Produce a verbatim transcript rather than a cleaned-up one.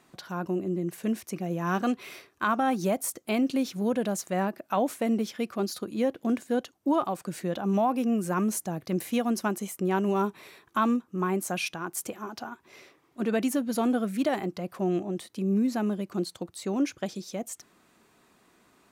Übertragung in den fünfziger Jahren. Aber jetzt endlich wurde das Werk aufwendig rekonstruiert und wird uraufgeführt am morgigen Samstag, dem vierundzwanzigsten Januar, am Mainzer Staatstheater. Und über diese besondere Wiederentdeckung und die mühsame Rekonstruktion spreche ich jetzt